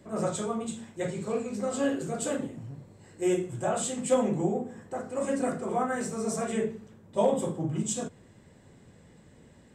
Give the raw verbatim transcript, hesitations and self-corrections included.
Ona zaczęła mieć jakiekolwiek znaczenie. W dalszym ciągu tak trochę traktowana jest na zasadzie to, co publiczne,